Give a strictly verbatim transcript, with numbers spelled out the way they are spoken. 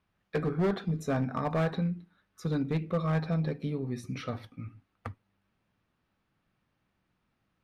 Er gehört mit seinen Arbeiten zu den Wegbereitern der Geowissenschaften.